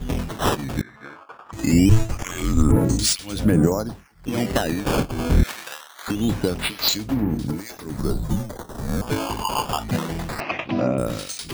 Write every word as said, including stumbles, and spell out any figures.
E são as melhores. E é um país que não deve ter sido livre o Brasil.